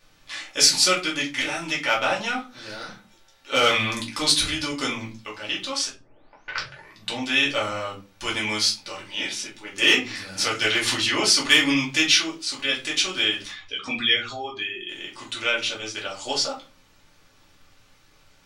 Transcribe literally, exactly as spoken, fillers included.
Es un sorte de grande cabaña yeah. um, construido con eucaliptos, donde uh, podemos dormir, se puede, yeah. un sorte de refugio sobre un techo, sobre el techo de, del complejo de, cultural Chávez de la Rosa.